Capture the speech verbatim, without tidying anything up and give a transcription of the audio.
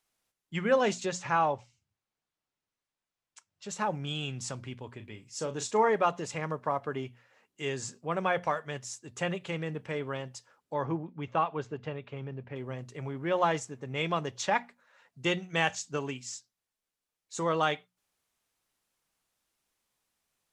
you realize just how, just how mean some people could be. So the story about this Hammer property is one of my apartments, the tenant came in to pay rent, or who we thought was the tenant came in to pay rent. And we realized that the name on the check didn't match the lease. So we're like,